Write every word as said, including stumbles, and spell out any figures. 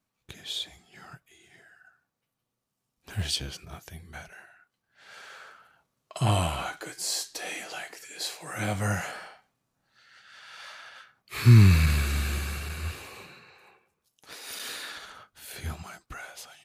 kissing your ear. There's just nothing better. Oh, I could stay like this forever. Hmm. Feel my breath on